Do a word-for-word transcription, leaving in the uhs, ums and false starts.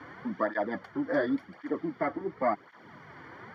Tudo pareado, tudo, é isso, fica tudo, tá tudo fácil.